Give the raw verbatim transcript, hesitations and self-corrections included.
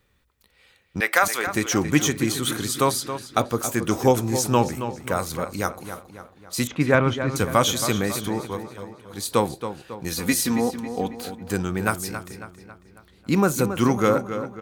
Не казвайте, че обичате Исус Христос, а пък сте духовни сноби, казва Яков. Всички вярващи са ваше семейство в Христово, независимо от деноминациите. Има за друга